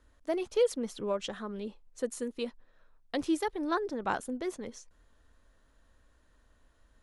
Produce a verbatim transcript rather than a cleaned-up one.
"Then it is Mister Roger Hamley," said Cynthia, "and he's up in London about some business."